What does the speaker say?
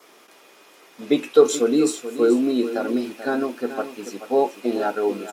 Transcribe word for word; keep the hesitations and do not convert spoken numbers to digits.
Víctor Solís fue un militar mexicano que participó en la Revolución